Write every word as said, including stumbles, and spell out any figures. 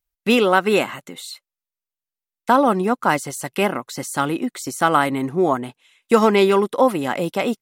Villaviehätys. Talon jokaisessa kerroksessa oli yksi salainen huone, johon ei ollut ovia eikä